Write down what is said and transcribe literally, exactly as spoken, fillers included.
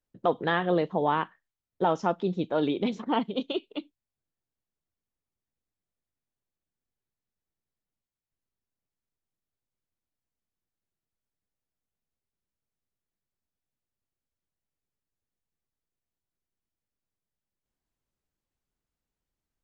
ตบหน้ากันเลยเพราะว่าเราชอบกินฮิโตริในไทย